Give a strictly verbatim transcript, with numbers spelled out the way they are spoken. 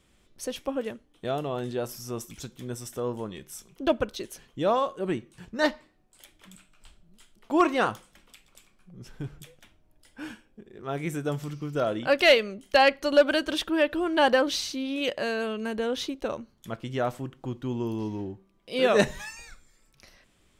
Jseš v pohodě. Jo, no, jenže já jsem se předtím nezastavil o nic. Do prčic. Jo, dobrý. Ne! Kurňa! Máky se tam furt kutálí. Ok, tak tohle bude trošku jako na další, uh, na další to. Máky dělá furt kutulululu. Jo.